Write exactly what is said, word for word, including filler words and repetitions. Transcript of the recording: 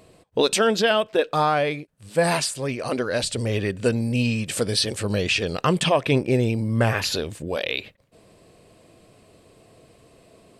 Well, it turns out that I vastly underestimated the need for this information. I'm talking in a massive way.